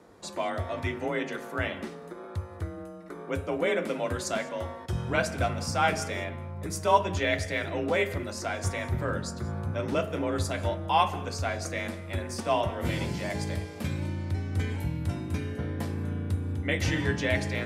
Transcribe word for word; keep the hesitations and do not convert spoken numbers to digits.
spar of the Voyager frame. With the weight of the motorcycle rested on the side stand, install the jack stand away from the side stand first, then lift the motorcycle off of the side stand and install the remaining jack stand. Make sure your jack stand